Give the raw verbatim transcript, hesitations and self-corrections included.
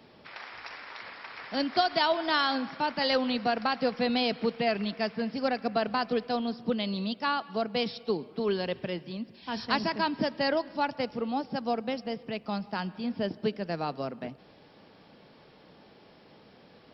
Întotdeauna în spatele unui bărbat e o femeie puternică. Sunt sigură că bărbatul tău nu spune nimica, vorbești tu, tu îl reprezinți. Așa, Așa că am să te rog foarte frumos să vorbești despre Constantin, să spui câteva vorbe.